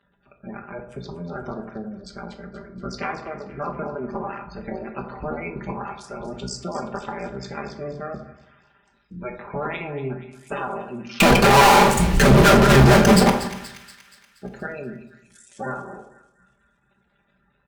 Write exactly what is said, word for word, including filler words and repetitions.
Yeah, I, for some reason I thought it turned into skyscraper. The skyscraper, not building collapse, okay? A crane collapsed though, which is still at the height of the skyscraper. The crane fell and the crane fell